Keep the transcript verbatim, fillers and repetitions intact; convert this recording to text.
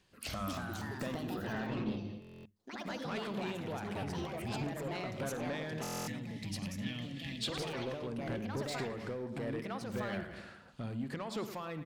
Uh, thank you for having me. Michael, Michael Ian Black has his book, A Better Man. Support your local independent bookstore. Go get it there. Uh, you can also find